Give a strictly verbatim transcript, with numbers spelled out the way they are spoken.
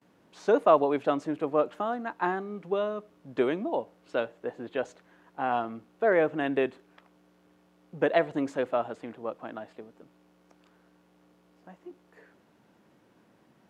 So far what we've done seems to have worked fine, and we're doing more. So this is just um, very open-ended, but everything so far has seemed to work quite nicely with them. So I think